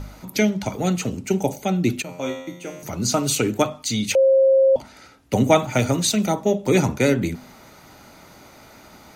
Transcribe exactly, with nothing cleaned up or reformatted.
將台灣從中國分裂出去，必將粉身碎骨自取。董軍係響新加坡舉行嘅年